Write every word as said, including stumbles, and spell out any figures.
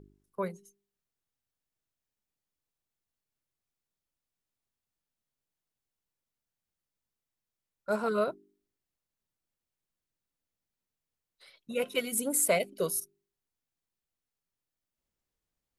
coisas. Aham. E aqueles insetos.